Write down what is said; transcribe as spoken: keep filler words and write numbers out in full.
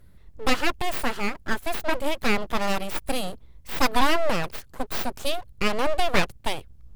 दहा ते सहा ऑफिसमध्ये काम करणारी स्त्री सगळ्यांनाच खूप सुखी आनंदी वाटते.